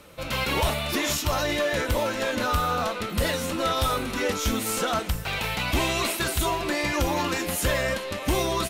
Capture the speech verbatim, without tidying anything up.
Otišla je voljena, ne znam gdje ću sad. Puste su mi ulice, puste